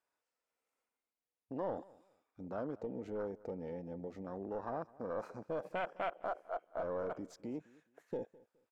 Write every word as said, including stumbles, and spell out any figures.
No, dajme tomu, že to nie je nemožná úloha, teoreticky.